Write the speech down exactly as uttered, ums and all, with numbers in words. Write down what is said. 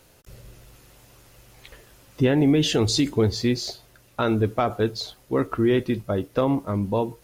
The animation sequences and the puppets were created by Tom and Bob